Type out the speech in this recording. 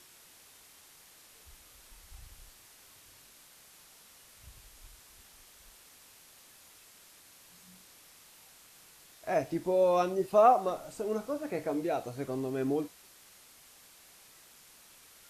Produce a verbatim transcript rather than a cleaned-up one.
Eh, tipo anni fa, ma se- una cosa che è cambiata secondo me molto